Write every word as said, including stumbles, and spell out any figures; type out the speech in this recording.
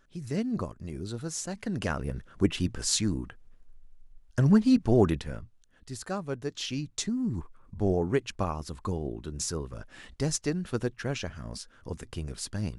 He then got news of a second galleon, which he pursued, and when he boarded her, discovered that she too bore rich bars of gold and silver, destined for the treasure house of the King of Spain.